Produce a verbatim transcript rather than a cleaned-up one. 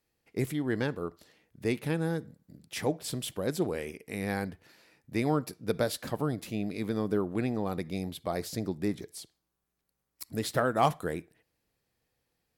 If you remember, they kind of choked some spreads away, and they weren't the best covering team, even though they're winning a lot of games by single digits. They started off great,